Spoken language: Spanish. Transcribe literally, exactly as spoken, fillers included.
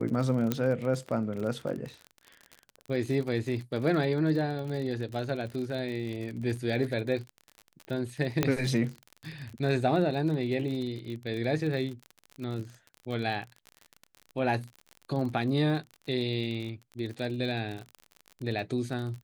Pues más o menos a ver, raspando en las fallas. Pues sí, pues sí. Pues bueno, ahí uno ya medio se pasa la tusa de, de estudiar y perder. Entonces, Pues sí, nos estamos hablando, Miguel, y, y pues gracias ahí nos por la, por la compañía eh, virtual de la, de la tusa